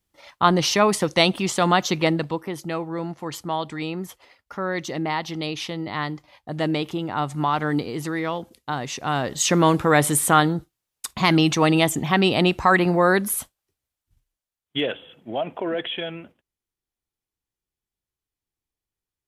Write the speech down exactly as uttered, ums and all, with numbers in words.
on the show. So thank you so much. Again, the book is No Room for Small Dreams, Courage, Imagination, and the Making of Modern Israel. Uh, uh, Shimon Peres's son, Hemi, joining us. And Hemi, any parting words? Yes. One correction.